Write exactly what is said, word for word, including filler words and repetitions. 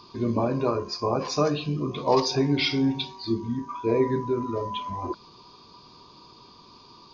Gemeinde als Wahrzeichen und Aushängeschild sowie prägende Landmarke.